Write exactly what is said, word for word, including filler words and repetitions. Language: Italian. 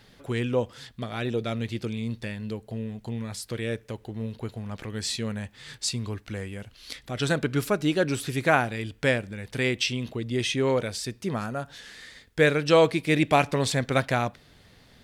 quello magari lo danno i titoli Nintendo con, con una storietta o comunque con una progressione single player. Faccio sempre più fatica a giustificare il perdere tre, cinque, dieci ore a settimana per giochi che ripartono sempre da capo.